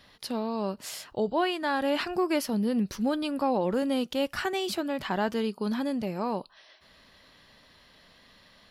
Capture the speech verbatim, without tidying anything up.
저 어버이날에 한국에서는 부모님과 어른에게 카네이션을 달아드리곤 하는데요.